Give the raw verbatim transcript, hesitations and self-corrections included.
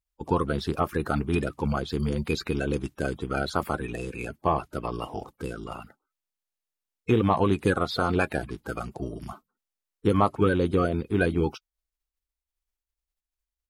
korvensi Afrikan viidakkomaisemien keskellä levittäytyvää safarileiriä paahtavalla hohteellaan. Ilma oli kerrassaan läkähdyttävän kuuma, ja Makwele joen yläjuoksu